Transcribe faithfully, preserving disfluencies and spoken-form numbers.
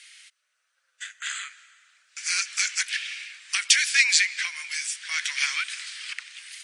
Uh, I, I, I've two things in common with Michael Howard.